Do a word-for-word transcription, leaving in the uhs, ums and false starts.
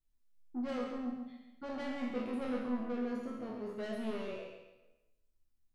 Yo con, con decirte que solo compro los tototes de así de